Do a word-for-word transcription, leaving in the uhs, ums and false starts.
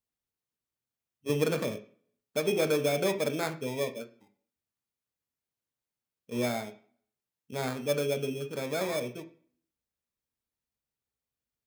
Belum pernah. Tapi gado-gado pernah coba pasti. Iya. Nah, gado-gadonya Surabaya itu